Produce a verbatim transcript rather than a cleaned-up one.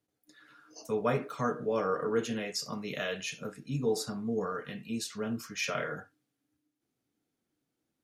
The White Cart Water originates on the edge of Eaglesham Moor in East Renfrewshire.